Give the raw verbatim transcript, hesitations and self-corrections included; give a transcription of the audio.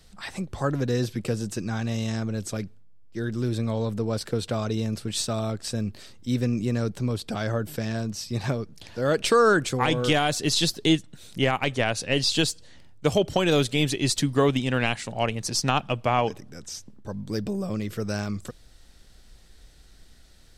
I think part of it is because it's at nine a.m. and it's like you're losing all of the West Coast audience, which sucks. And even, you know, the most diehard fans, you know, they're at church. Or I guess it's just, it. yeah, I guess. It's just, the whole point of those games is to grow the international audience. It's not about... I think that's probably baloney for them.